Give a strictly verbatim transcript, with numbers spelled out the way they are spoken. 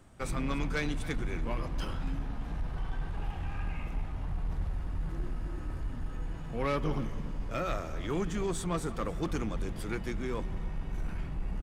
さんが迎えに来てくれる。分かった。俺はどこに？ああ、用事を済ませたらホテルまで連れて行くよ。